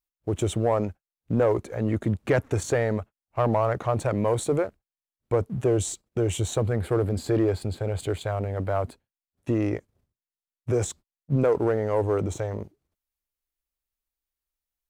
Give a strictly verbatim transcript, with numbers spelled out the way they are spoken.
with just one note, and you could get the same harmonic content most of it, but there's there's just something sort of insidious and sinister sounding about the this note ringing over the same